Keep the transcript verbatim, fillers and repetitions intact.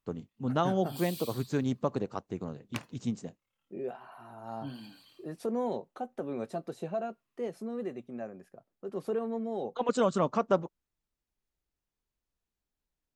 当に。もう何億円とか普通に一泊で買っていくので、一日で。うわー、うん、その買った分はちゃんと支払って、その上で出来になるんですか？それともそれももう。あ、もちろんもちろん、買った分。